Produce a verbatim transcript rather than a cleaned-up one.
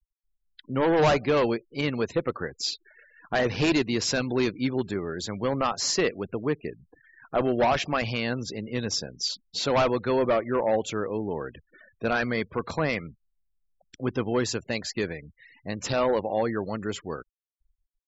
Nor will I go in with hypocrites. I have hated the assembly of evildoers, and will not sit with the wicked. I will wash my hands in innocence. So I will go about your altar, O Lord, that I may proclaim with the voice of thanksgiving, and tell of all your wondrous work.